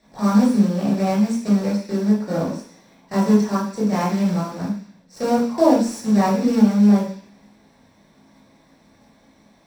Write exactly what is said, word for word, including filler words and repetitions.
palm his knee, and ran his fingers through her curls as he talked to Daddy and Mama. So of course, Raggedy Ann, like